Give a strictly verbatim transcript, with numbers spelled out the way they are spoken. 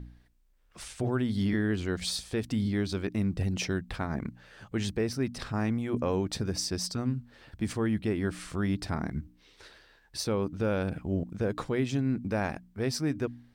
forty years or fifty years of indentured time, which is basically time you owe to the system before you get your free time. So the the equation that basically the